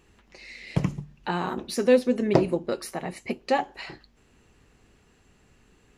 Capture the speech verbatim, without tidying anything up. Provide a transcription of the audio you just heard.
Um, so those were the medieval books that I've picked up.